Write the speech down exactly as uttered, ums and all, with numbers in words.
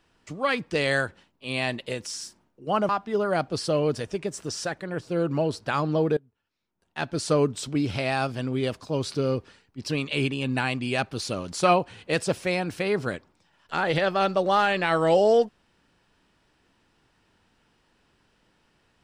It's right there, and it's one of the popular episodes. I think it's the second or third most downloaded episodes we have, and we have close to between eighty and ninety episodes. So it's a fan favorite. I have on the line our old